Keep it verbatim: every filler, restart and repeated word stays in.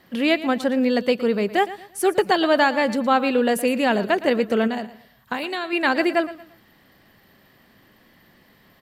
ரியக் மன்சூரின் இல்லத்தை குறிவைத்து சுட்டுத் தள்ளுவதாக ஜுபாவில் உள்ள செய்தியாளர்கள் தெரிவித்துள்ளனர். ஐநாவின் அகதிகள்